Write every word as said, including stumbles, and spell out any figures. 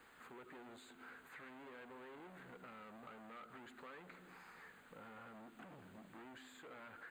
Philippians three, I believe. Um, I'm not Bruce Plank. Um, Bruce uh,